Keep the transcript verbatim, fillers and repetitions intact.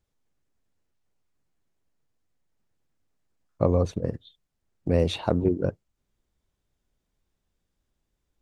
خلاص ماشي. ماشي حبيبي.